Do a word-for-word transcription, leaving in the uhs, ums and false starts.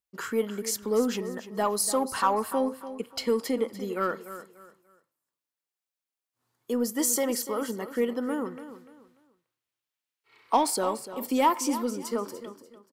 created an explosion that was so powerful it tilted the Earth. It was this same explosion that created the moon. Also, if the axis wasn't tilted,